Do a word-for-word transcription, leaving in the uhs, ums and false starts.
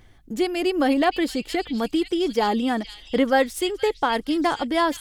जे मेरी महिला प्रशिक्षक मती धीरजै आह्लियां न, रिवर्सिंग ते पार्किंग दा अभ्यास